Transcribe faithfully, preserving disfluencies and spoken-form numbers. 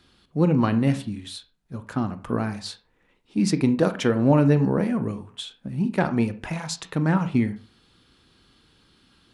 One of my nephews, Elkanah Price, he's a conductor on one of them railroads, and he got me a pass to come out here.